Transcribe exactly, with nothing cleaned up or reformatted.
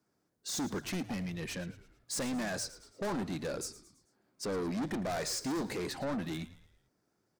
super cheap ammunition, same as Hornady does. So you can buy steel case Hornady